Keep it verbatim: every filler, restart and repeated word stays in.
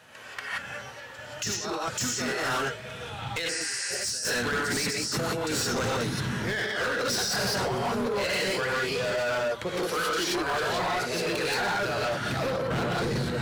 Two up, two down. It's and we're making points away. Yeah, that's one way where we uh, put the first shot on and get out of the